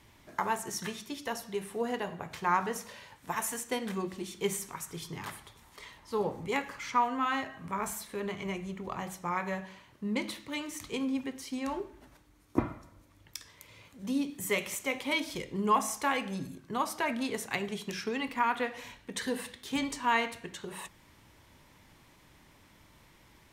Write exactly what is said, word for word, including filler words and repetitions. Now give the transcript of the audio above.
Aber es ist wichtig, dass du dir vorher darüber klar bist, was es denn wirklich ist, was dich nervt. So, wir schauen mal, was für eine Energie du als Waage mitbringst in die Beziehung. Die sechs der Kelche, Nostalgie. Nostalgie ist eigentlich eine schöne Karte, betrifft Kindheit, betrifft